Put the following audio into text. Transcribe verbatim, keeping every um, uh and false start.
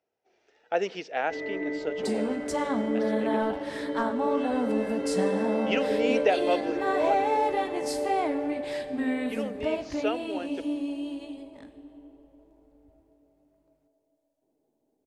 I think he's asking in such a way. Down and out, I'm all over the town. You don't need that bubbly water. You don't need someone to